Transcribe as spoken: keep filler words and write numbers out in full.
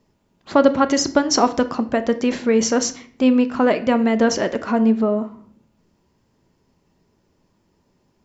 For the participants of the competitive races, they may collect their medals at the carnival.